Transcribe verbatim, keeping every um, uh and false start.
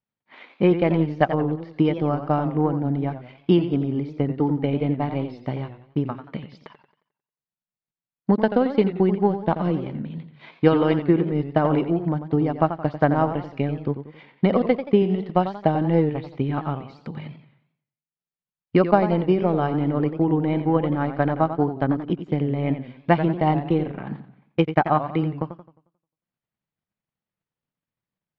Eikä niissä ollut tietoakaan luonnon ja inhimillisten tunteiden väreistä ja vivahteista. Mutta toisin kuin vuotta aiemmin, jolloin kylmyyttä oli uhmattu ja pakkasta naureskeltu, ne otettiin nyt vastaan nöyrästi ja alistuen. Jokainen virolainen oli kuluneen vuoden aikana vakuuttanut itselleen vähintään kerran, että ahdinko,